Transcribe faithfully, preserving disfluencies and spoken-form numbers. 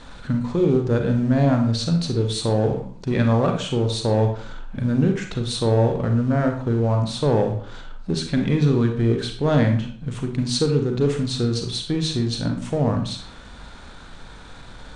conclude that in man, the sensitive soul, the intellectual soul, and the nutritive soul are numerically one soul. This can easily be explained if we consider the differences of species and forms.